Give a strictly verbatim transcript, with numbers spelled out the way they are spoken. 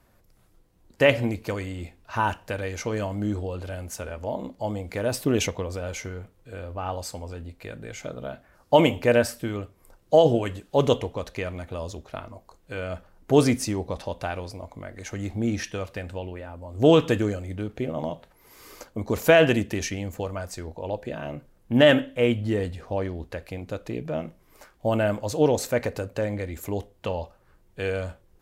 technikai háttere és olyan műhold rendszere van, amin keresztül, és akkor az első válaszom az egyik kérdésedre, amin keresztül, ahogy adatokat kérnek le az ukránok, pozíciókat határoznak meg, és hogy itt mi is történt valójában. Volt egy olyan időpillanat, amikor felderítési információk alapján nem egy-egy hajó tekintetében, hanem az orosz Fekete-tengeri flotta